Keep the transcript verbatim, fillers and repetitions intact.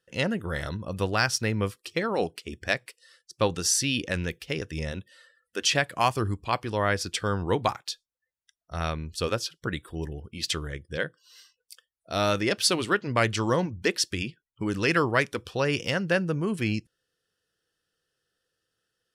anagram of the last name of Karel Čapek, spelled the C and the K at the end, the Czech author who popularized the term robot. Um, so that's a pretty cool little Easter egg there. Uh, the episode was written by Jerome Bixby, who would later write the play and then the movie